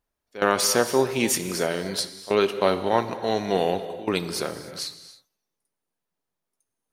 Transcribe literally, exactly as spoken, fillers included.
There are several heating zones followed by one or more cooling zones.